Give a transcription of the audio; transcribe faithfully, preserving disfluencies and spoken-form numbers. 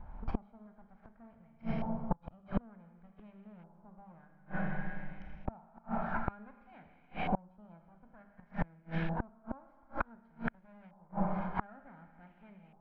Testing of a disappointment, which each morning became more severe. On the tenth, when she entered the breakfast room, her first object of arrival, held out by Henry.